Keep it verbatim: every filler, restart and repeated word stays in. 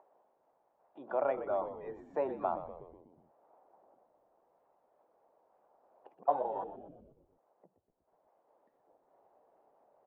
Incorrecto, es Selma. Vamos.